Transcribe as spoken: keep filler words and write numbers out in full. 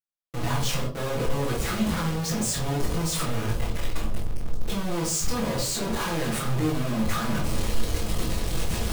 That shall bed over three times and smooth and smooth. He was still so tired from being in the triumph.